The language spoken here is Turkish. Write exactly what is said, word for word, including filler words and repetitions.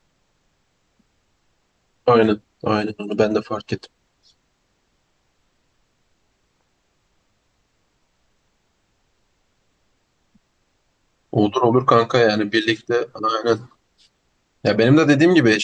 Aynen. Aynen onu ben de fark ettim. Olur olur kanka yani birlikte aynen. Ya benim de dediğim gibi